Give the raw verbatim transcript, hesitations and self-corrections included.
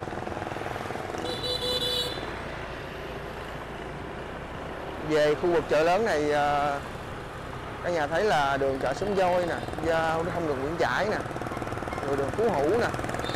Về khu vực chợ lớn này cả nhà thấy là đường chợ Sớm Voi nè, giao thông đường Nguyễn Trãi nè, rồi đường Phú Hữu nè,